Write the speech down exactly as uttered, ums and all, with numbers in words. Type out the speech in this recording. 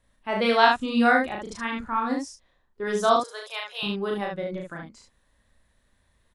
Had they left New York at the time promised, the result of the campaign would have been different.